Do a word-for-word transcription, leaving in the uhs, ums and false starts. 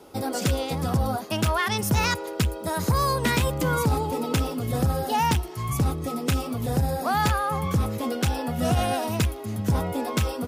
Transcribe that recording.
And I'ma hit the door and go out and step the whole night through. Step in the name of love. Yeah. Step in the name of love. Whoa. Clap in the name of love. Yeah. Clap in the name of